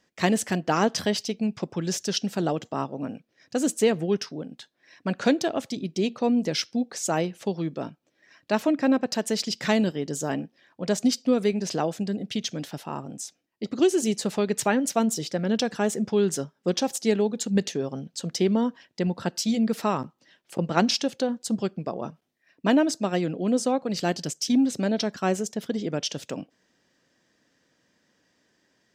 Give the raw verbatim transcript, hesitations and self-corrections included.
Keine skandalträchtigen, populistischen Verlautbarungen. Das ist sehr wohltuend. Man könnte auf die Idee kommen, der Spuk sei vorüber. Davon kann aber tatsächlich keine Rede sein. Und das nicht nur wegen des laufenden Impeachment-Verfahrens. Ich begrüße Sie zur Folge zweiundzwanzig der Managerkreis Impulse, Wirtschaftsdialoge zum Mithören, zum Thema Demokratie in Gefahr, vom Brandstifter zum Brückenbauer. Mein Name ist Marion Ohnesorg und ich leite das Team des Managerkreises der Friedrich-Ebert-Stiftung.